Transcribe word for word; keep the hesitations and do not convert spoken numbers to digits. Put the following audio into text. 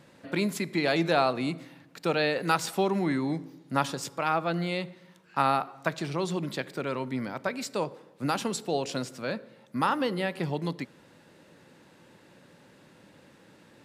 Princípy a ideály, ktoré nás formujú, naše správanie a taktiež rozhodnutia, ktoré robíme. A takisto v našom spoločenstve máme nejaké hodnoty,